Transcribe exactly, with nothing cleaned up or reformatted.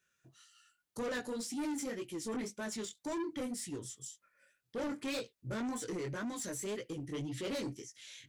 con la conciencia de que son espacios contenciosos, porque vamos, eh, vamos a ser entre diferentes.